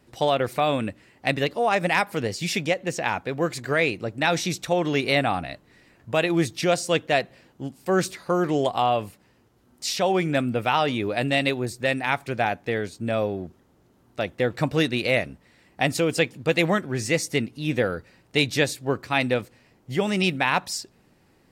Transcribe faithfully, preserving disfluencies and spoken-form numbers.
pull out her phone and be like, oh, I have an app for this. You should get this app. It works great. Like now she's totally in on it. But it was just like that first hurdle of showing them the value. And then it was then after that, there's no, like they're completely in. And so it's like, but they weren't resistant either. They just were kind of, you only need maps.